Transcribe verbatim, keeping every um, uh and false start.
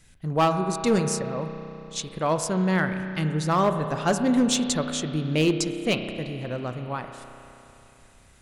And while he was doing so, she could also marry, and resolve that the husband whom she took should be made to think that he had a loving wife.